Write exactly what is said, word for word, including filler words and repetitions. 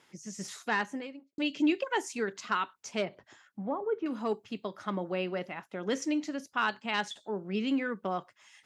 because this is fascinating to me. Can you give us your top tip? What would you hope people come away with after listening to this podcast or reading your book